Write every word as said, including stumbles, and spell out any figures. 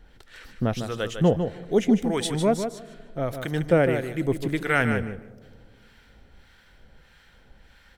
наша задача. Но очень просим вас в комментариях, либо в Телеграме